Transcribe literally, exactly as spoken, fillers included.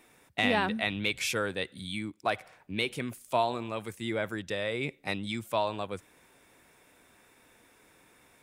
and yeah. and make sure that you like make him fall in love with you every day and you fall in love with